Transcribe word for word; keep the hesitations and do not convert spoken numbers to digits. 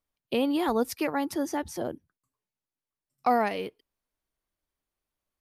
And yeah, let's get right into this episode. All right.